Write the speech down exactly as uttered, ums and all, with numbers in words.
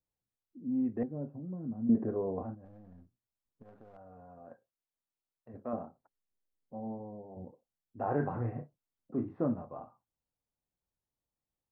이 내가 정말 마음에 들어하는 여자애가 어 나를 마음에 또 있었나 봐.